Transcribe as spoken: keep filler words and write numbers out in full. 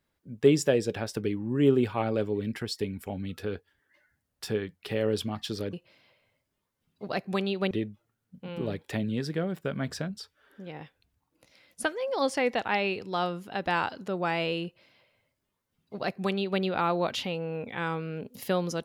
these days it has to be really high level interesting for me to to care as much as I like when you when did mm. like ten years ago, if that makes sense. Yeah. Something also that I love about the way like when you when you are watching um, films or